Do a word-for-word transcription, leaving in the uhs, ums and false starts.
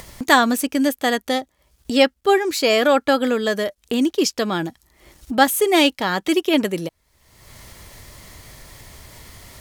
താമസിക്കുന്ന സ്ഥലത്ത് എപ്പോഴും ഷെയർ ഓട്ടോകൾ ഉള്ളത് എനിക്ക് ഇഷ്ടമാണ്. ബസിനായി കാത്തിരിക്കേണ്ടതില്ല.